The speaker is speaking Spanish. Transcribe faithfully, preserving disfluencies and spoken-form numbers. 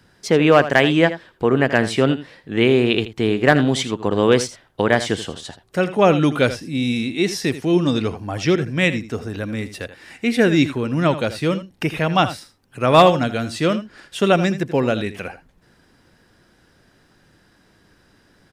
se vio atraída por una canción de este gran músico cordobés Horacio Sosa. Tal cual, Lucas, y ese fue uno de los mayores méritos de la Mecha. Ella dijo en una ocasión que jamás grababa una canción solamente por la letra.